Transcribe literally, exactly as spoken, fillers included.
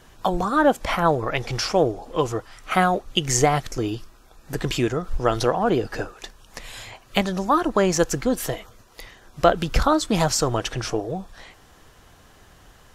a lot of power and control over how exactly the computer runs our audio code. And in a lot of ways that's a good thing. But because we have so much control,